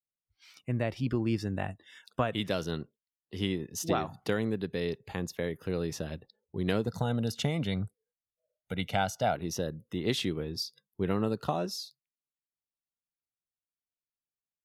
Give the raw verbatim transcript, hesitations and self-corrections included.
and that he believes in that. But he doesn't. He Steve, well, during the debate, Pence very clearly said, we know the climate is changing, but he cast out. He said, the issue is we don't know the cause.